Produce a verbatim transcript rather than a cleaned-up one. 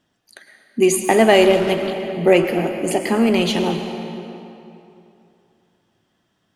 This elevated neck breaker is a combination of